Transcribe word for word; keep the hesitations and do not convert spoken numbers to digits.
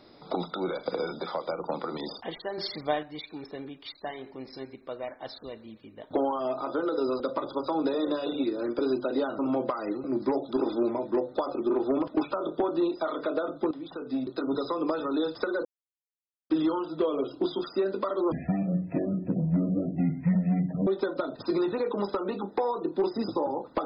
cultura de faltar o compromisso. Alexandre Chival diz que Moçambique está em condições de pagar a sua dívida. Com a, a venda da, da participação da N A I, a empresa italiana Mobile, no bloco do Rovuma, bloco quatro do Rovuma, o Estado pode arrecadar, do ponto de vista de tributação de mais-valia, cerca de bilhões de dólares, o suficiente para resolver. Significa que Moçambique pode, por si só,